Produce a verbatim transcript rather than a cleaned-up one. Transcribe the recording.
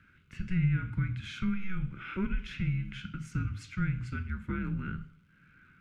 Today I'm going to show you how to change a set of strings on your violin.